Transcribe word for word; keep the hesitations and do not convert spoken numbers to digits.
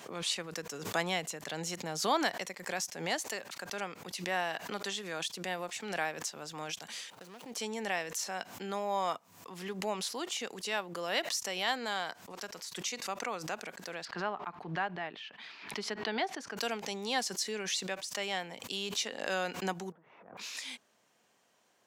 вообще вот это понятие транзитная зона, это как раз то место, в котором у тебя, ну, ты живешь, тебе, в общем, нравится, возможно. Возможно, тебе не нравится, но в любом случае у тебя в голове постоянно вот этот стучит вопрос, да, про который я сказала, а куда дальше? То есть это то место, с которым ты не ассоциируешь себя постоянно и э, на будущее.